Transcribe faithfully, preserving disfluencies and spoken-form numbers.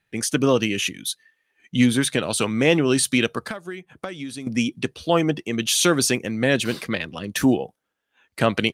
stability issues. Users can also manually speed up recovery by using the Deployment Image Servicing and Management command line tool. Company